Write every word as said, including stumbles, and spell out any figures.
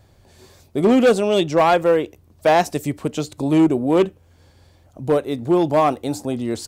The glue doesn't really dry very fast if you put just glue to wood, but it will bond instantly to your skin.